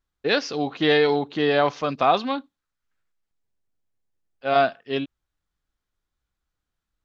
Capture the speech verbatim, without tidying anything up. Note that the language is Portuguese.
Esse? O que é o que é o fantasma? Ah, ele